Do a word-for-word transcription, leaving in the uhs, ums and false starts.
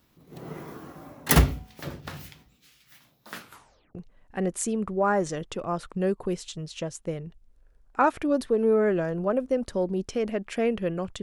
and it seemed wiser to ask no questions just then. Afterwards, when we were alone, one of them told me Ted had trained her not to